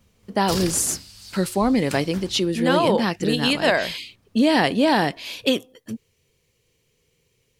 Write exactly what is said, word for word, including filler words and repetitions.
that was performative. I think that she was really no, impacted in that either. way. Yeah, yeah. It